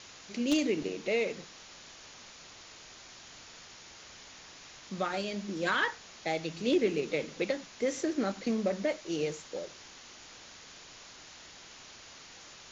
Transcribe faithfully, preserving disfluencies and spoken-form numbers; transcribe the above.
related. Y and P are directly related. Beta, this is nothing but the A S curve.